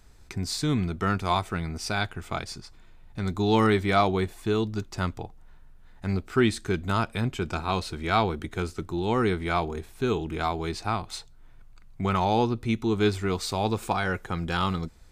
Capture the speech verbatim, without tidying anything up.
consumed the burnt offering and the sacrifices, and the glory of Yahweh filled the temple. And the priest could not enter the house of Yahweh, because the glory of Yahweh filled Yahweh's house. When all the people of Israel saw the fire come down and the